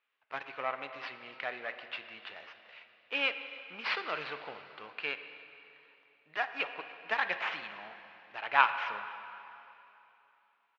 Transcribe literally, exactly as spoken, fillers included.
particolarmente sui miei cari vecchi C D jazz. E mi sono reso conto che da, io da ragazzino, da ragazzo,